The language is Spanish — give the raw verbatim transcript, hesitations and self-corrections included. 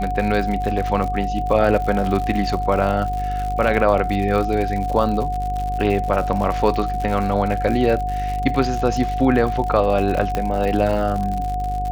no es mi teléfono principal, apenas lo utilizo para, para grabar videos de vez en cuando, eh, para tomar fotos que tengan una buena calidad, y pues está así full enfocado al, al tema de la,